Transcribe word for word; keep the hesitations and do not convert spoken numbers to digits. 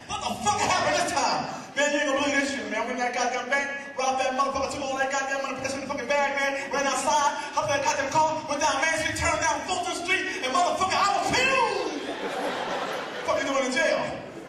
What the fuck happened this time? Man, you ain't gonna believe this shit, man. Went in that goddamn bank, robbed that motherfucker, took all that goddamn money, put this in the fucking bag, man. Ran outside, hopped in that goddamn car, went down Main Street, turned down Fulton Street, and motherfucker, I was peeled. What the fuck you doing in jail?